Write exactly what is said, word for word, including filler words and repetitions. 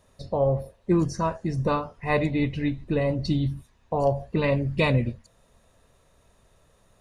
of Ilsa is the hereditary clan chief of Clan Kennedy.